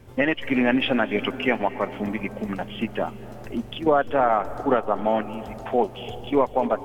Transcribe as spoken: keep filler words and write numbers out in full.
Yaani tukilinganisha na yaliyotokea mwaka elfu mbili kumi na sita, ikiwa hata kura za maoni hizi polls, ikiwa kwamba